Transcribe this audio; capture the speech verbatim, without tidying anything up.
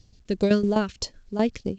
The girl laughed lightly.